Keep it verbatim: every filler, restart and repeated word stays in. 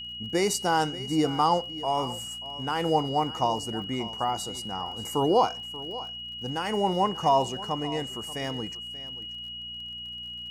based on the amount of nine one one calls that are being processed now. And for what? The nine one one calls are coming in for family